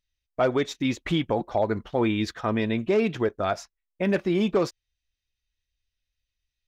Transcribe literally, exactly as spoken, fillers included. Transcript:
by which these people called employees come in and engage with us. And if the ego